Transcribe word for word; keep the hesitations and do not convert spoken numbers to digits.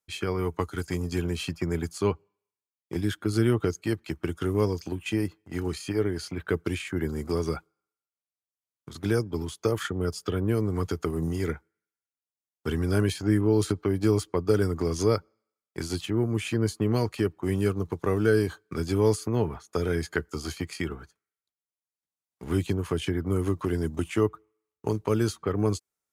освещало его покрытое недельной щетиной лицо, и лишь козырек от кепки прикрывал от лучей его серые, слегка прищуренные глаза. Взгляд был уставшим и отстраненным от этого мира. Временами седые волосы то и дело спадали на глаза, из-за чего мужчина снимал кепку и, нервно поправляя их, надевал снова, стараясь как-то зафиксировать. Выкинув очередной выкуренный бычок, он полез в карман